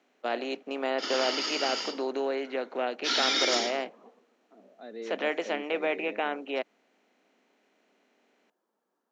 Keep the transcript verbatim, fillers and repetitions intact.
वाली इतनी मेहनत करवा ली कि रात को दो दो बजे जगवा के काम करवाया है। अरे सैटरडे संडे बैठ के काम किया।